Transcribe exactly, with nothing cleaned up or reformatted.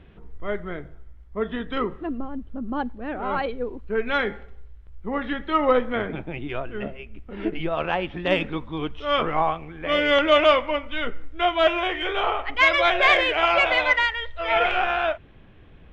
White man, what'd you do? Lamont, Lamont, where uh, are you? The knife. What'd you do, white man? Your leg. Your right leg, a good, uh, strong leg. No, no, no, no, mon Dieu. Not my leg, no. Not my leg. Give me an anesthetic.